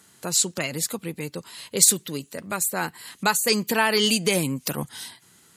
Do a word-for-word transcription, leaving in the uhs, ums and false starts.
su Periscope, ripeto, e su Twitter. Basta, basta entrare lì dentro.